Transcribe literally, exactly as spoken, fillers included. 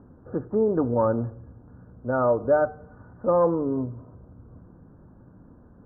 fifteen to one. Now that's some